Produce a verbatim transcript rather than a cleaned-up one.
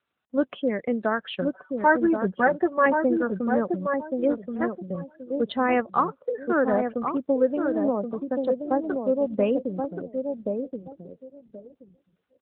Look here, in Darkshire, hardly the breadth of my finger from Milton is Heston, which I have often heard of from people living in the north as such a pleasant little bathing place.